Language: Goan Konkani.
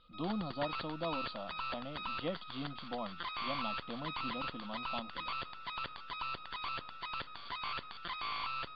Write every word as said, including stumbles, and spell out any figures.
दोन हजार चौदा वर्सा ताणें जेट जेम्स बॉन्ड ह्या नाट्यमय थ्रिलर फिल्मांत काम केलें.